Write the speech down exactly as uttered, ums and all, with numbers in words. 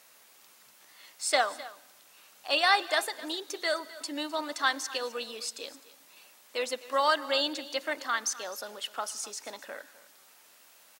So, A I doesn't need to build to move on the timescale we're used to. There's a broad range of different timescales on which processes can occur.